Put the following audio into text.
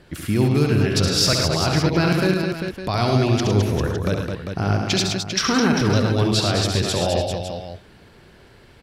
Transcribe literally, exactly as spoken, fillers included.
you feel good and it's a psychological benefit, by all means go for it. But uh, just, just try not to let one size fits all